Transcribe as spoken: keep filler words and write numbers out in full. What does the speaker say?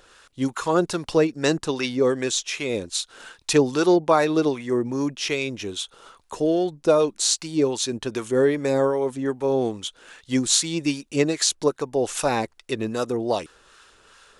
You contemplate mentally your mischance, till little by little your mood changes. Cold doubt steals into the very marrow of your bones. You see the inexplicable fact in another light.